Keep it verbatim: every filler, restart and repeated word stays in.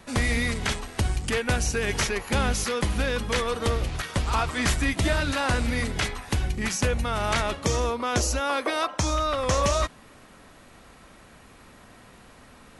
Και να σε ξεχάσω δεν μπορώ. Αφιστή κι αλάνη είσαι, μα ακόμα σ' αγαπώ.